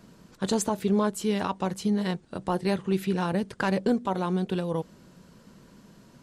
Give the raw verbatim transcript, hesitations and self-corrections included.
Această afirmație aparține patriarhului Filaret, care în Parlamentul European